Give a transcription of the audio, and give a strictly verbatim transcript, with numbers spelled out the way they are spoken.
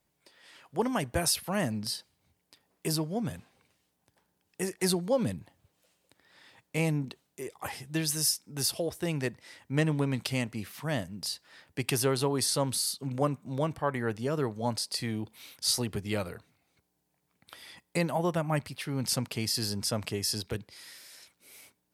One of my best friends is a woman. Is, is a woman. And it, there's this this whole thing that men and women can't be friends because there's always some one one party or the other wants to sleep with the other. And although that might be true in some cases, in some cases, but